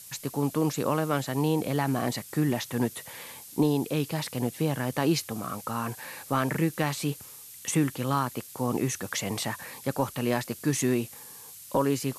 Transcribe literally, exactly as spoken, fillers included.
Kun tunsi olevansa niin elämäänsä kyllästynyt, niin ei käskenyt vieraita istumaankaan, vaan rykäsi, sylki laatikkoon ysköksensä ja kohteliaasti kysyi, olisiko